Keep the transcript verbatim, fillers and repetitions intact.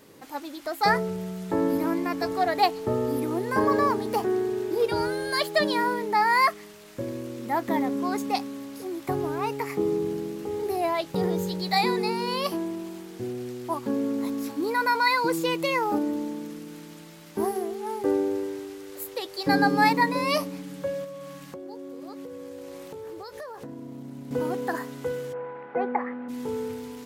旅人さん、いろんなところでいろんなものを見ていろんな人に会うんだ。だからこうして君とも会えた。出会いって不思議だよね。あ、君の名前を教えてよ。うんうん、素敵な名前だね。僕僕はもっと